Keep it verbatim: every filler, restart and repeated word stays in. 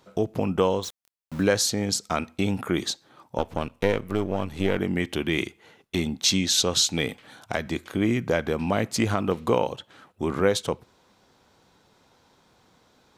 open doors, blessings, and increase upon everyone hearing me today. In Jesus' name, I decree that the mighty hand of God will rest upon